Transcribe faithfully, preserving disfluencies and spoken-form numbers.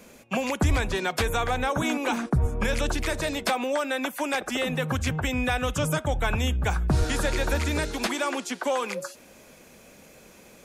Mumutima nje na peza bana winga Nezo chiteche nikamuona nifuna tiende kuchipinda no chose kokanika Iseteze tina tumbira muchikondi